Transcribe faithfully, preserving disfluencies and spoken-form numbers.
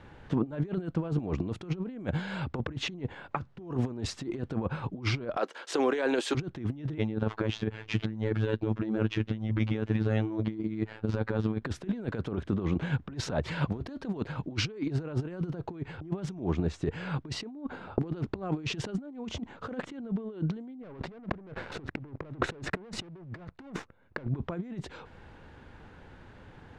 Наверное, это возможно. Но в то же время, по причине оторванности этого уже от самого реального сюжета и внедрения это в качестве чуть ли не обязательного примера, чуть ли не беги, отрезай ноги и заказывай костыли, на которых ты должен плясать. Вот это вот уже из разряда такой невозможности. Посему вот это плавающее сознание очень характерно было для меня. Вот я, например, все-таки был продукт советской власти, я был готов как бы поверить